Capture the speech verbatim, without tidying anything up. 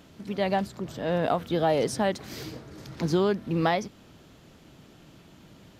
wieder ganz gut äh, auf die Reihe. Ist halt so, die meisten